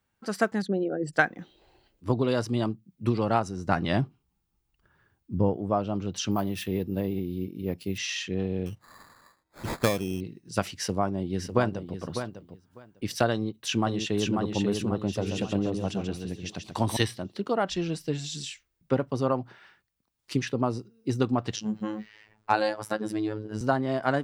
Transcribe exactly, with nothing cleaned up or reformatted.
Ostatnio zmieniłeś zdanie. W ogóle ja zmieniam dużo razy zdanie, bo uważam, że trzymanie się jednej jakiejś yy, historii zafiksowanej jest błędem po prostu. I wcale nie, trzymanie się jednego pomysłu do końca życia to nie oznacza, że jesteś jakiś taki konsystent, tylko raczej, że jesteś wbrew pozorom kimś, kto ma, jest dogmatyczny. Mhm. Ale ostatnio zmieniłem zdanie, ale